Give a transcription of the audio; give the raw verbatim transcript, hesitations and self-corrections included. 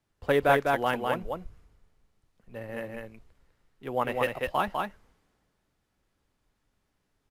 Play back, Play back to line, to line one. one. And then you want to hit apply. apply.